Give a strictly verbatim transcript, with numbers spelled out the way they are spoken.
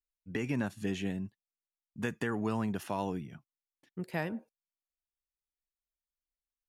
big enough vision that they're willing to follow you. Okay.